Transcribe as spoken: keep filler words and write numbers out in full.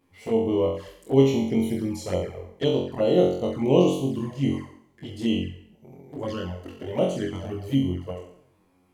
Все было очень конфиденциально. Этот проект, как множество других идей уважаемых предпринимателей, которые двигают